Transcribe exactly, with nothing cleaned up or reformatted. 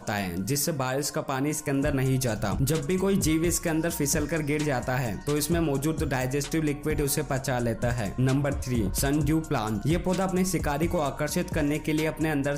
है, जिससे बारिश का पानी इसके अंदर नहीं जाता। जब भी कोई जीव इसके अंदर फिसल कर गिर जाता है तो इसमें मौजूद डाइजेस्टिव लिक्विड उसे पचा लेता है। Number three, sun dew plant. ये पौधा अपने शिकारी को आकर्षित करने के लिए अपने अंदर